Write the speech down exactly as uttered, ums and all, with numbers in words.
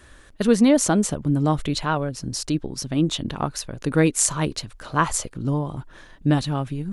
It was near sunset when the lofty towers and steeples of ancient Oxford, the great site of classic lore, met our view.